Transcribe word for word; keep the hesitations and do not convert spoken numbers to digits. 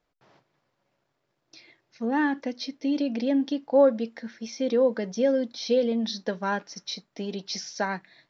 влад а четыре гренки кобиков и серега делают челлендж двадцать четыре часа